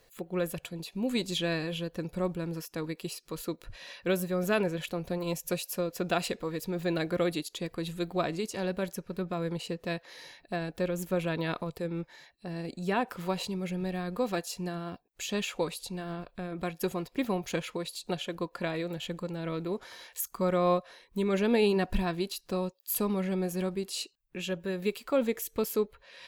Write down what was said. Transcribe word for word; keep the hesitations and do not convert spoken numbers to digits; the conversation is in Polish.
w ogóle zacząć mówić, że, że ten problem został w jakiś sposób rozwiązany. Zresztą to nie jest coś, co, co da się powiedzmy wynagrodzić czy jakoś wygładzić, ale bardzo podobały mi się te, te rozważania o tym, jak właśnie możemy reagować na przeszłość, na bardzo wątpliwą przeszłość naszego kraju, naszego narodu. Skoro nie możemy jej naprawić, to co możemy zrobić, żeby w jakikolwiek sposób